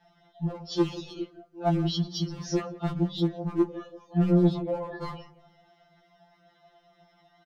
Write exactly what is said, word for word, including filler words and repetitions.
mu gihe ayishyikiriza abuzukuru n'abuzukuru.